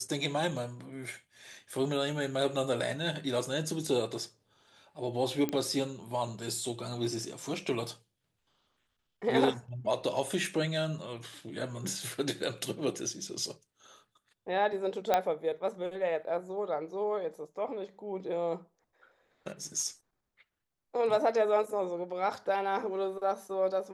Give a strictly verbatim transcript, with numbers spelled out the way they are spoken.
Das denke ich mir immer. Ich, ich frage mich dann immer, ich habe dann alleine, ich lasse nicht sowieso das. Aber was würde passieren, wenn das so gegangen, wie sie es er vorgestellt hat? Würde er Ja, mit dem Auto aufspringen? Äh, Ja, man, das fährt ja drüber, das ist ja so. ja, die sind total verwirrt. Was will der jetzt? Ach so, dann so, jetzt ist doch nicht gut. Ja. Das ist. Und was hat er sonst noch so gebracht, danach, wo du sagst, so, das